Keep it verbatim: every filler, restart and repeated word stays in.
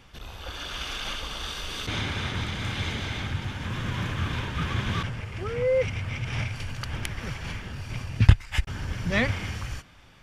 There.